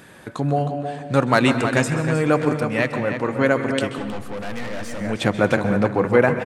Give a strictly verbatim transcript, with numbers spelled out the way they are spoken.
Como normalito, casi no me doy la oportunidad de comer por fuera porque como foráneo gasta mucha plata comiendo por fuera.